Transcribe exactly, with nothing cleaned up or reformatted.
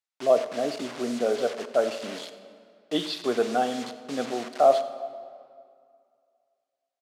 like native Windows applications, each with a named pinnable task